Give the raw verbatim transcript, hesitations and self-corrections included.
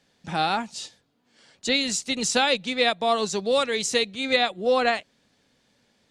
part. Jesus didn't say give out bottles of water. He said give out water